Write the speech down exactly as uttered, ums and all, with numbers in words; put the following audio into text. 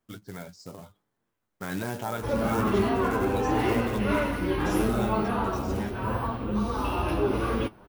الثنائي الصراحه، مع انها اتعملت في الاول